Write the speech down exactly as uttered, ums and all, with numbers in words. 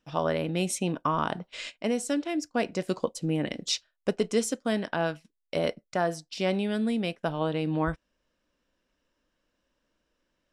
holiday may seem odd and is sometimes quite difficult to manage, but the discipline of it does genuinely make the holiday more